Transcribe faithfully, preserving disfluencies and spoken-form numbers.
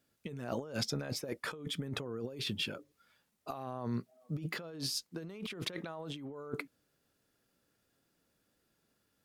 in that list, and that's that coach-mentor relationship. Um, because the nature of technology work